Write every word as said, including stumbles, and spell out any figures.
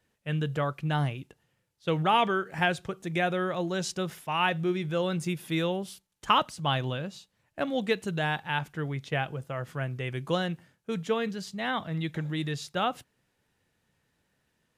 in The Dark Knight. So Robert has put together a list of five movie villains he feels tops my list, and we'll get to that after we chat with our friend David Glenn, who joins us now, and you can read his stuff.